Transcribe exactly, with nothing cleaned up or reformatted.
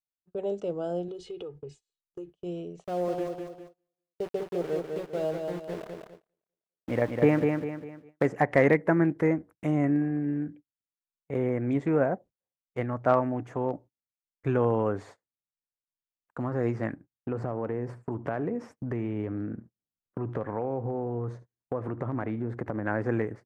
Con el tema de los siropes, ¿de qué sabores se te ocurre que puedan funcionar? Mira que, pues acá directamente en, en mi ciudad he notado mucho los, ¿cómo se dicen? Los sabores frutales de mm, frutos rojos o de frutos amarillos que también a veces les,